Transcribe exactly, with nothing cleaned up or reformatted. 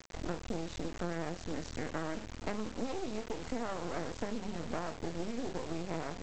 location for us, Mister Earth. And maybe you can tell uh, something about the view that we have